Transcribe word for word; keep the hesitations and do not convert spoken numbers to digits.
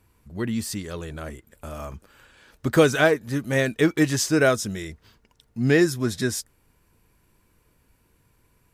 Where do you see L A Knight? Um, because I, man, it, it just stood out to me. Miz was just